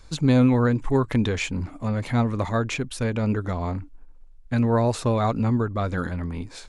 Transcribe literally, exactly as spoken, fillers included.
These men were in poor condition on account of the hardships they had undergone, and were also outnumbered by their enemies.